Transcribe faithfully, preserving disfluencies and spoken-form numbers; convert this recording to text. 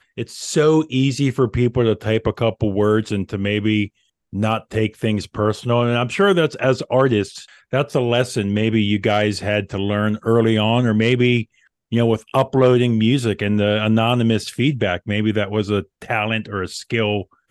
it's so easy for people to type a couple words and to maybe not take things personal. And I'm sure that's, as artists, that's a lesson maybe you guys had to learn early on, or maybe, you know, with uploading music and the anonymous feedback, maybe that was a talent or a skill